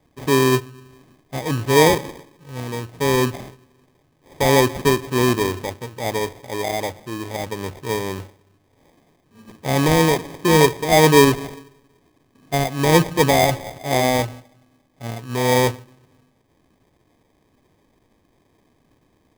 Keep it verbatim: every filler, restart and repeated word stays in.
to uh, exhort and encourage fellow church leaders. I think that is a lot of who you have in this room. I know that spiritual elders, uh, most of us are uh, more